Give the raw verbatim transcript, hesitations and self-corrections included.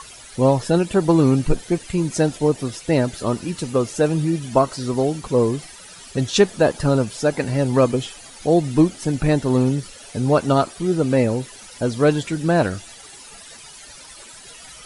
Well, Senator Balloon put fifteen cents worth of stamps on each of those seven huge boxes of old clothes, and shipped that ton of second-hand rubbish, old boots and pantaloons, and what not through the mails as registered matter.